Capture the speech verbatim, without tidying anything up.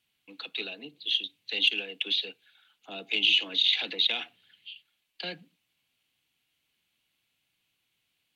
갑자기 라니就是在起来都是啊编辑上下的下但